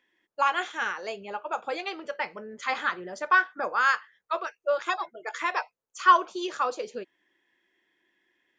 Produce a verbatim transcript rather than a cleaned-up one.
ร้านอาหาร อะไรอย่างเงี้ย เราก็แบบ เพราะยังไงมึงจะแต่งบนชายหาดอยู่แล้วใช่เปล่า แบบว่าก็แบบ เออ แค่แบบ เหมือนกับแค่แบบเช่าที่เขาเฉย ๆ